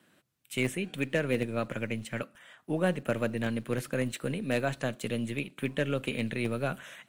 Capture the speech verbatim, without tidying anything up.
చేసి ట్విట్టర్ వేదికగా ప్రకటించాడు. ఉగాది పర్వదినాన్ని పురస్కరించుకుని మెగాస్టార్ చిరంజీవి ట్విట్టర్లోకి ఎంట్రీ ఇవ్వగా